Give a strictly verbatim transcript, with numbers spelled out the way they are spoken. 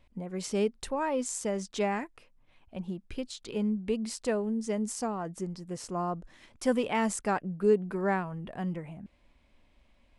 "Never say it twice," says Jack, and he pitched in big stones and sods into the slob till the ass got good ground under him.